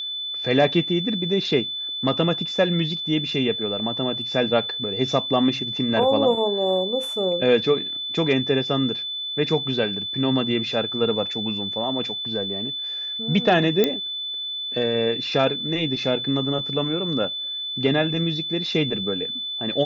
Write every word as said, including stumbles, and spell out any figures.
Felaket iyidir. Bir de şey, matematiksel müzik diye bir şey yapıyorlar. Matematiksel rock, böyle hesaplanmış ritimler Allah falan. Allah, nasıl? Evet, çok çok enteresandır ve çok güzeldir. Pneuma diye bir şarkıları var, çok uzun falan ama çok güzel yani. Bir Hmm. tane de e, şarkı neydi, şarkının adını hatırlamıyorum da genelde müzikleri şeydir böyle. Hani